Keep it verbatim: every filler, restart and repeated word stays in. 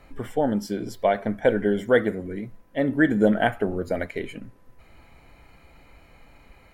performances by competitors regularly and greeted them afterwards on occasion.